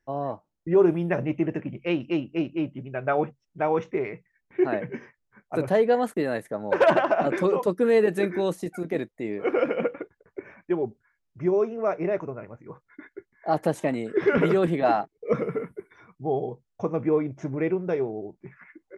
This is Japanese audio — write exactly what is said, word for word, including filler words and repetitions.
あ夜みんなが寝てるときに、えいえいえいえいってみんな直し、直して、はい。あのタイガーマスクじゃないですか、もう。あと匿名で全行し続けるっていう。でも、病院はえらいことになりますよ。あ、確かに、医療費が。もう、この病院潰れるんだよって。